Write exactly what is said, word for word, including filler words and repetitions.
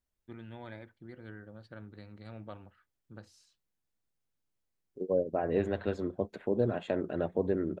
دول إن هو لعيب كبير غير مثلا بلينجهام وبالمر بس. وبعد إذنك لازم نحط فودن، عشان أنا فودن